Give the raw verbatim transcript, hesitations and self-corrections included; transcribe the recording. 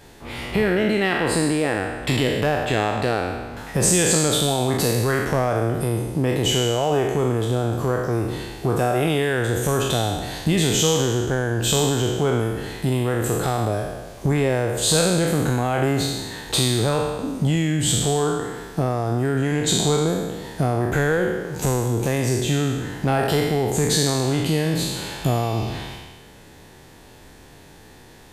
here in Indianapolis, Indiana, to get that job done. At C S M S one, we take great pride in, in making sure that all the equipment is done correctly without any errors the first time. These are soldiers repairing soldiers' equipment getting ready for combat. We have seven different commodities to help you support uh, your unit's equipment, uh, repair it for the things that you're not capable of fixing on the weekends. Um,